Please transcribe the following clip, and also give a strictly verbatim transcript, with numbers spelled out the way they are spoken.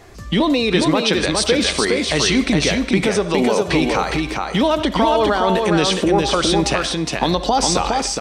You'll need as much of that space free as you can get because of the low peak height. You'll have to crawl around in this four-person tent on the plus side.